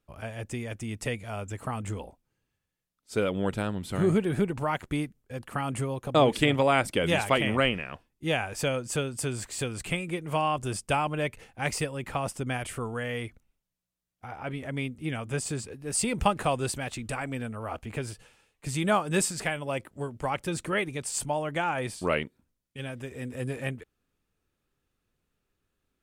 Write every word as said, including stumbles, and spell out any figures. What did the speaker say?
at the at the take uh, the Crown Jewel. Say that one more time. I'm sorry. Who, who, did, who did Brock beat at Crown Jewel? A couple oh, Cain ago? Velasquez. Yeah, he's fighting Cain. Ray now. Yeah. So so so so does Cain get involved? Does Dominic accidentally cost the match for Ray? I, I mean, I mean, you know, this is C M Punk called this match a diamond in the rough because because you know this is kind of like where Brock does great against smaller guys, right? You know, and and and.